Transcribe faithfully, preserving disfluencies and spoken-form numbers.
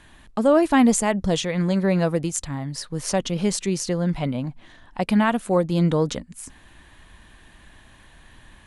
Although I find a sad pleasure in lingering over these times, with such a history still impending, I cannot afford the indulgence.